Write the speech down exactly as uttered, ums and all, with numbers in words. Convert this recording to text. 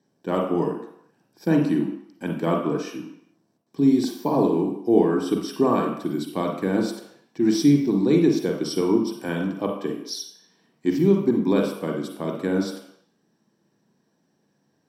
dot org. Thank you, and God bless you. Please follow or subscribe to this podcast to receive the latest episodes and updates. If you have been blessed by this podcast,